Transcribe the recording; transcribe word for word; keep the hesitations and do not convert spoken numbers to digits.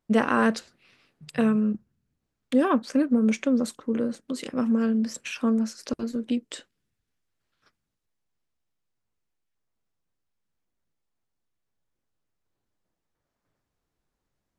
in der Art. Ähm, ja, findet man bestimmt was Cooles. Muss ich einfach mal ein bisschen schauen, was es da so gibt.